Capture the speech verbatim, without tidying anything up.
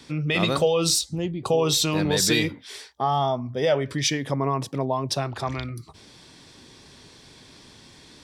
Maybe Coors. Maybe Coors soon. Yeah, we'll see. Um, but yeah, we appreciate you coming on. It's been a long time coming.